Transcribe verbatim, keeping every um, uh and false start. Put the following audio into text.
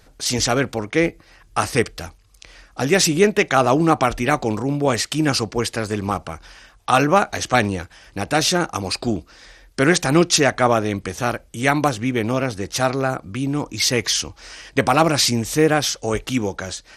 sin saber por qué, acepta. Al día siguiente cada una partirá con rumbo a esquinas opuestas del mapa. Alba a España, Natasha a Moscú. Pero esta noche acaba de empezar y ambas viven horas de charla, vino y sexo, de palabras sinceras o equívocas,